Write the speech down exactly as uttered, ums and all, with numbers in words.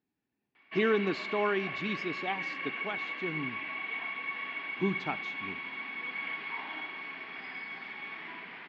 Here in the story, Jesus asked the question, "Who touched me?"